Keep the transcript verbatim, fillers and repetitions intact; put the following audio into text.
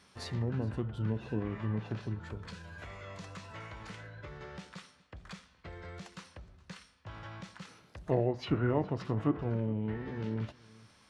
maximum en fait de notre, de notre production. Alors Cyréa, parce qu'en fait on, on